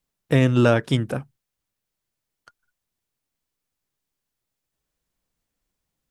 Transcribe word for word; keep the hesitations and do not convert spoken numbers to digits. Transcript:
En la quinta.